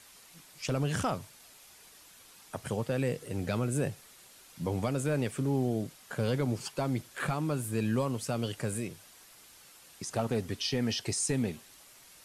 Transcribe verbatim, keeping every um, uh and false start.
של המרחב. הבחירות האלה הן גם על זה. במובן הזה אני אפילו כרגע מופתע מכמה זה לא הנושא המרכזי. הזכרת את בית שמש כסמל.